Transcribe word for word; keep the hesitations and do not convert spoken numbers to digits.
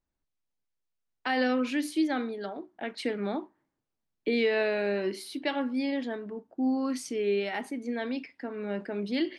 Alors, je suis à Milan actuellement et euh, super ville, j'aime beaucoup, c'est assez dynamique comme, comme ville